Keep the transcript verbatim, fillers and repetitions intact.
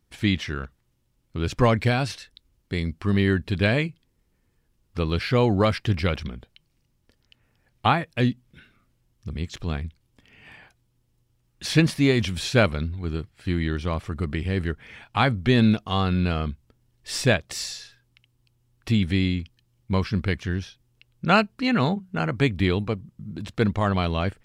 feature of this broadcast being premiered today, the LeShow Rush to Judgment. I, I let me explain. Since the age of seven, with a few years off for good behavior, I've been on um, sets, T V, motion pictures. Not, you know, not a big deal, but it's been a part of my life.